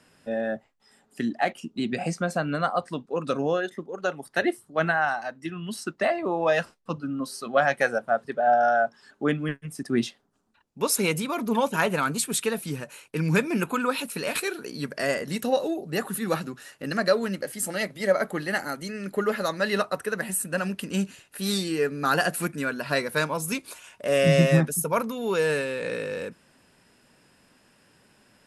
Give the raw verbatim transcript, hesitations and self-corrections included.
في الاكل، بحيث مثلا ان انا اطلب اوردر وهو يطلب اوردر مختلف وانا اديله النص بتاعي وهو ياخد النص وهكذا، فبتبقى وين وين سيتويشن. بص، هي دي برضو نقطة عادي، انا ما عنديش مشكلة فيها. المهم ان كل واحد في الاخر يبقى ليه طبقه بياكل فيه لوحده. انما جو ان يبقى في صينية كبيرة بقى كلنا قاعدين كل واحد عمال يلقط كده، بحس ان انا ممكن ايه في معلقة تفوتني ولا حاجة، فاهم قصدي؟ آه بس برضو آه